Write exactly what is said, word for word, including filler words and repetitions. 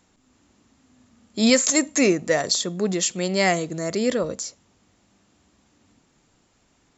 если ты дальше будешь меня игнорировать